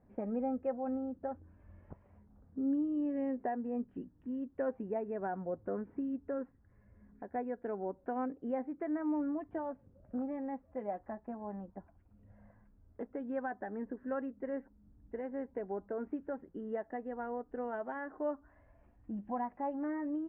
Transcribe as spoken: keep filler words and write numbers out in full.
Miren qué bonitos. Miren, están bien chiquitos y ya llevan botoncitos. Acá hay otro botón y así tenemos muchos. Miren este de acá, qué bonito. Este lleva también su flor y tres, tres este botoncitos y acá lleva otro abajo. Y por acá hay más, miren.